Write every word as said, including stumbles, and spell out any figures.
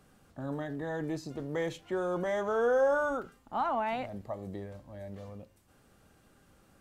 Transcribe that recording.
Oh my God, this is the best job ever! All right. That'd probably be the way I'd go with it.